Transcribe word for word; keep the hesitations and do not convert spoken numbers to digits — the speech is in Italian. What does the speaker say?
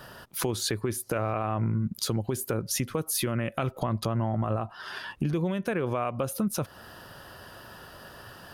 fosse questa, insomma, questa situazione alquanto anomala. Il documentario va abbastanza